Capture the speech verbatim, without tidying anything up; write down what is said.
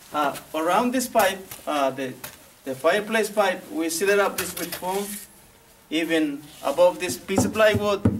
Uh, around this pipe, uh, the, the fireplace pipe, we seal it up this with foam. Even above this piece of plywood,